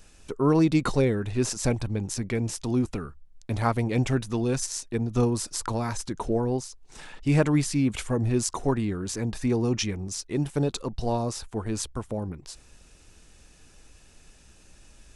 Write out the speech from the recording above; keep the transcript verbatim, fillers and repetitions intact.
early declared his sentiments against Luther, and having entered the lists in those scholastic quarrels, he had received from his courtiers and theologians infinite applause for his performance.